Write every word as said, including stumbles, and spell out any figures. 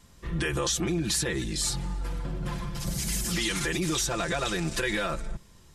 de dos mil seis. Bienvenidos a la gala de entrega